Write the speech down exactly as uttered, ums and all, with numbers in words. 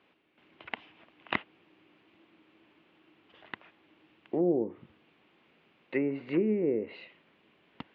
О, ты здесь?